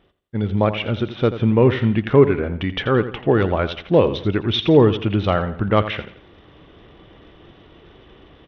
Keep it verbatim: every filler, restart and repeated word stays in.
inasmuch as it sets in motion decoded and deterritorialized flows that it restores to desiring production.